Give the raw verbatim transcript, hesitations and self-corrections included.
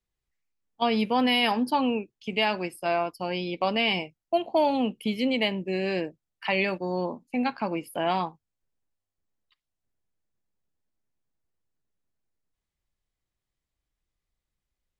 어, 이번에 엄청 기대하고 있어요. 저희 이번에 홍콩 디즈니랜드 가려고 생각하고 있어요.